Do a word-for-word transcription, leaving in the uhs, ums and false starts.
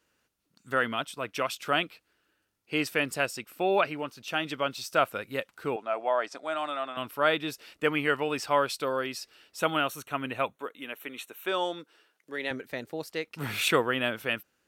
very much. Like Josh Trank, here's Fantastic Four. He wants to change a bunch of stuff. Like, yep, cool, no worries. It went on and on and on for ages. Then we hear of all these horror stories. Someone else is coming to help, you know, finish the film. Rename it Fan Four Stick. Sure, rename it Fan